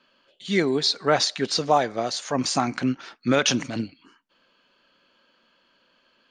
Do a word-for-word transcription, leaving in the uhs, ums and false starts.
Hughes rescued survivors from sunken merchantmen.